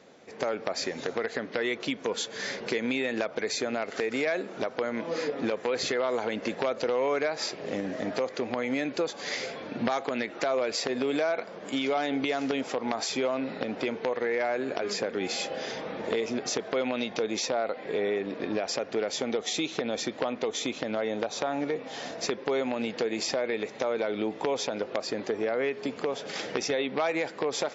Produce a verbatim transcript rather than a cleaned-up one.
estado del paciente. Por ejemplo, hay equipos que miden la presión arterial, la pueden, lo podés llevar las veinticuatro horas en, en todos tus movimientos, va conectado al celular y va enviando información en tiempo real al servicio. Es, se puede monitorizar eh, la saturación de oxígeno, es decir, cuánto oxígeno hay en la sangre, se puede monitorizar el estado de la glucosa en los pacientes diabéticos, es decir, hay varias cosas